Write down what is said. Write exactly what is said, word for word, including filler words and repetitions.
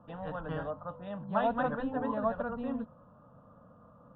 Team, bueno, llegó otro team. Llegó Mike, otro Mike, team, vente, llegó otro team. team.